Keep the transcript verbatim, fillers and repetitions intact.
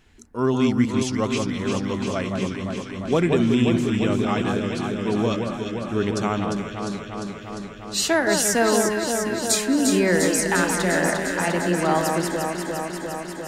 early Reconstruction era look like? And what did it mean for young Ida to grow up during a time like this? Sure. So, two years after Ida B. Wells was